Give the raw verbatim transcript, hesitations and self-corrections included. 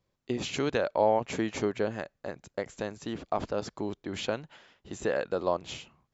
it's true that all three children had an extensive after school tuition he said at the launch